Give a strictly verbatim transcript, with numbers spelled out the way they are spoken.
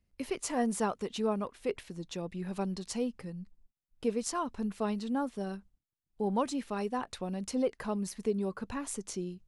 If it turns out that you are not fit for the job you have undertaken, give it up and find another, or modify that one until it comes within your capacity.